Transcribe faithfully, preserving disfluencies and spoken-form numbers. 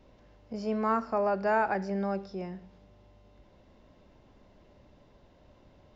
зима холода одинокие